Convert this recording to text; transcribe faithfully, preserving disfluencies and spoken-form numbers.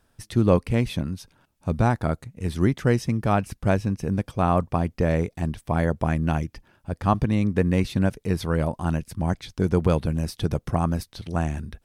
these two locations, Habakkuk is retracing God's presence in the cloud by day and fire by night, accompanying the nation of Israel on its march through the wilderness to the promised land.